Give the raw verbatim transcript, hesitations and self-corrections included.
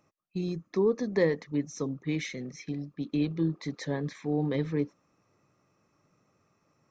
He thought that with some patience he'd be able to transform everything.